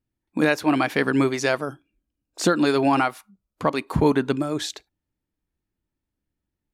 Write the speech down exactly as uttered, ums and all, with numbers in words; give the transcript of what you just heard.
That's one of my favorite movies ever. Certainly the one I've probably quoted the most.